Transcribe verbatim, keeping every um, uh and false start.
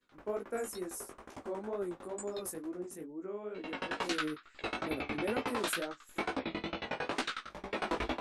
No importa si es cómodo, incómodo, seguro, inseguro. Yo creo que, bueno, primero que sea